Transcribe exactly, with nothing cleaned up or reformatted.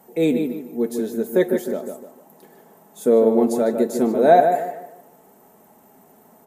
eighty, which is the thicker stuff. So once I get some of that,